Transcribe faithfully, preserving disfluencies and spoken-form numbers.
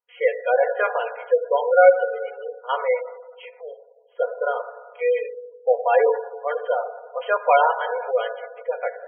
शेतकाऱ्यांच्या मालकीच्या दोंगराळ जमिनींनी आंबे, चिकू, संत्रां, केळ, पोपायो, अणसां अशा फळां आनी फुळांची पिकां काडटात.